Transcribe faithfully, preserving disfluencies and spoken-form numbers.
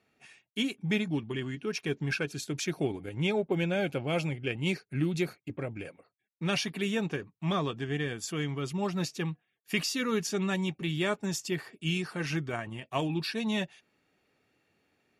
И берегут болевые точки от вмешательства психолога, не упоминают о важных для них людях и проблемах. Наши клиенты мало доверяют своим возможностям, фиксируются на неприятностях и их ожидании, а улучшение